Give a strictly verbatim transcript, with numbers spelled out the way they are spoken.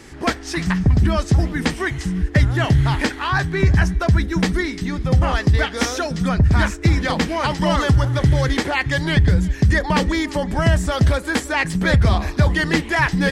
Butt cheeks from girls who be freaks. Hey yo, can I be S W V? You the one, nigga. Rap Shogun, that's either one. I'm rolling with the forty pack of niggas. Get my weed from Branson, cause this sack's bigger. Yo, give me that, nigga.